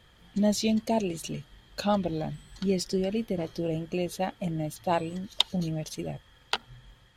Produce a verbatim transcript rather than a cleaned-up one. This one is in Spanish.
Nació en Carlisle, Cumberland, y estudió literatura inglesa en la Stirling Universidad.